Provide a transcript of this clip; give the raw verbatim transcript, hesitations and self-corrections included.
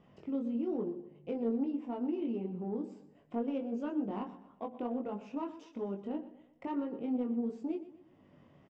Explosion in einem Familienhaus verleden Sonntag auf der Rudolf-Schwarz-Straße kann man in dem Haus nicht